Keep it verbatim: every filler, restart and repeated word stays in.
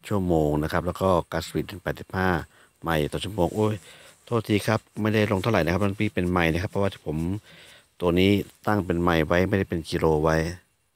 ชั่วโมงนะครับแล้วก็ก๊าซสวีทแปดสิบห้าไมล์ต่อชั่วโมงโอ้ยโทษทีครับไม่ได้ลงเท่าไหร่นะครับมันเป็นไมล์นะครับเพราะว่าผมตัวนี้ตั้งเป็นไมล์ไว้ไม่ได้เป็นกิโลไว้